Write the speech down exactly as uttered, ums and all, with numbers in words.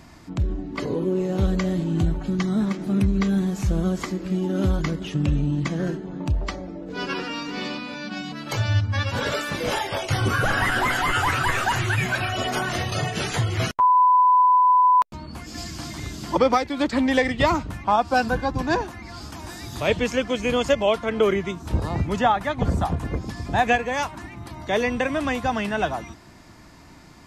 खोया नहीं अपनापन, एहसास की राह चुनी है। अबे भाई तुझे ठंडी लग रही क्या? हाँ पहन रखा तूने? भाई पिछले कुछ दिनों से बहुत ठंड हो रही थी। हाँ। मुझे आ गया गुस्सा, मैं घर गया, कैलेंडर में मई का महीना लगा दिया।